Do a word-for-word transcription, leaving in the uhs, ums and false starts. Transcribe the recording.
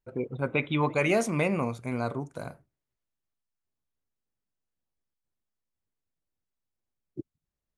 O sea, te equivocarías menos en la ruta.